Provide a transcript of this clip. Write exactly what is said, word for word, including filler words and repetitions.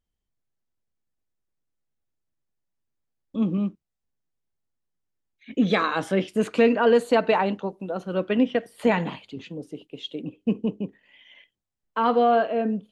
Mhm. Ja, also ich, das klingt alles sehr beeindruckend. Also da bin ich jetzt sehr neidisch, muss ich gestehen. Aber ähm,